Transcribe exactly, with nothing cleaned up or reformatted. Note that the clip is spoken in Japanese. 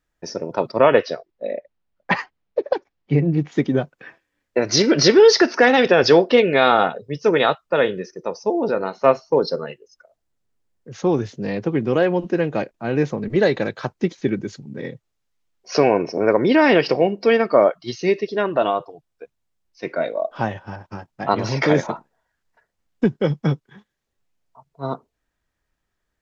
で、それも多分取られちゃうんで、現実的だ。いや自分、自分しか使えないみたいな条件が秘密道具にあったらいいんですけど、多分そうじゃなさそうじゃないですか。そうですね。特にドラえもんってなんか、あれですもんね。未来から買ってきてるんですもんね。そうなんですよね。だから未来の人本当になんか理性的なんだなと思って、世界は。はいはいはいはい。いや、あの世本当ですよ。界は。あ